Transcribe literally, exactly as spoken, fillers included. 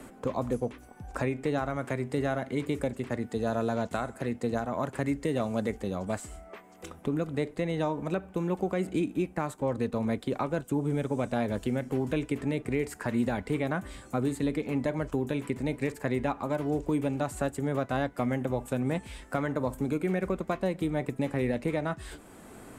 तो अब देखो खरीदते जा रहा मैं खरीदते जा रहा एक एक करके खरीदते जा रहा लगातार खरीदते जा रहा और खरीदते जाऊँगा, देखते जाओ बस तुम लोग देखते नहीं जाओ। मतलब तुम लोग को गाइस एक एक टास्क और देता हूँ मैं कि अगर जो भी मेरे को बताएगा कि मैं टोटल कितने क्रेट्स खरीदा, ठीक है ना, अभी से लेके एंड तक मैं टोटल कितने क्रेट्स खरीदा, अगर वो कोई बंदा सच में बताया कमेंट बॉक्स में कमेंट बॉक्स में क्योंकि मेरे को तो पता है कि मैं कितने खरीदा, ठीक है ना।